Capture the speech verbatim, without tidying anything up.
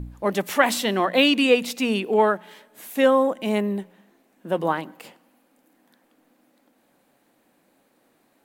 or depression or A D H D or fill in the blank.